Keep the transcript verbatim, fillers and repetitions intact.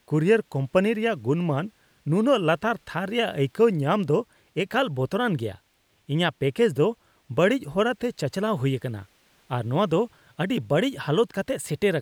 Courier company ᱨᱮᱭᱟᱜ ᱜᱩᱱᱢᱟᱱ ᱱᱩᱱᱟᱹᱜ ᱞᱟᱛᱟᱨ ᱛᱷᱟᱨ ᱨᱮᱭᱟᱜ ᱟᱹᱭᱠᱟᱹᱣ ᱧᱟᱢ ᱫᱚ ᱮᱠᱟᱞ ᱵᱚᱛᱚᱨᱟᱱ ᱜᱮᱭᱟ ᱾ ᱤᱧᱟᱹᱜ ᱯᱮᱠᱮᱡ ᱫᱚ ᱵᱟᱹᱲᱤᱡ ᱦᱚᱨᱟᱛᱮ ᱪᱟᱪᱟᱞᱟᱣ ᱦᱩᱭ ᱟᱠᱟᱱᱟ, ᱟᱨ ᱱᱚᱶᱟ ᱫᱚ ᱟᱹᱰᱤ ᱵᱟᱹᱲᱤᱡ ᱦᱟᱞᱚᱛ ᱠᱟᱛᱮ ᱥᱮᱴᱮᱨ ᱟᱠᱟᱱᱟ ᱾